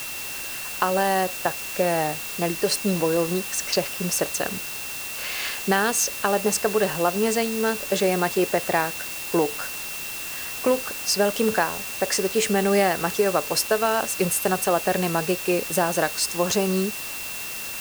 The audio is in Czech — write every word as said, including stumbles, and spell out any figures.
ale také nelítostný bojovník s křehkým srdcem. Nás ale dneska bude hlavně zajímat, že je Matěj Petrák kluk. Kluk s velkým K, tak se totiž jmenuje Matějova postava z inscenace Laterny Magiky Zázrak stvoření,